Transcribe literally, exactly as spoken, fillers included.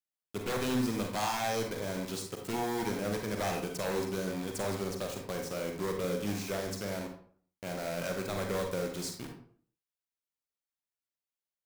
the buildings and the vibe and just the food and everything about it, it's always been it's always been a special place. I grew up a huge Giants fan, and uh, every time I go up there, it just